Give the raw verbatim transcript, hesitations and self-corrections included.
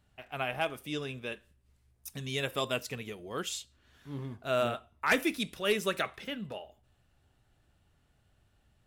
and I have a feeling that in the N F L that's going to get worse. Mm-hmm. Uh, yeah. I think he plays like a pinball.